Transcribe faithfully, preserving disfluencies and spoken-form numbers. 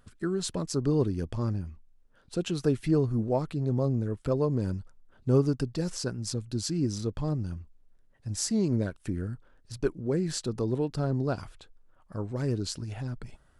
of irresponsibility upon him, such as they feel who, walking among their fellow men, know that the death sentence of disease is upon them, and seeing that fear is but waste of the little time left, are riotously happy.